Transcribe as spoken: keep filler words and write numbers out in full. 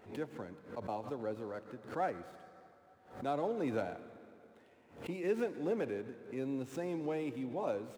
different about the resurrected Christ. Not only that, he isn't limited in the same way he was